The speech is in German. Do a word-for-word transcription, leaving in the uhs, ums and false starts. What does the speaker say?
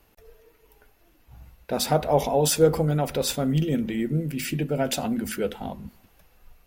Das hat auch Auswirkungen auf das Familienleben, wie viele bereits angeführt haben.